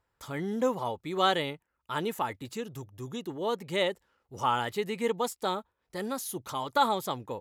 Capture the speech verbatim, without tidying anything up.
थंड व्हांवपी वारें आनी फाटीचेर धुगधुगीत वत घेत व्हाळाचे देगेर बसतां तेन्ना सुखावतां हांव सामको.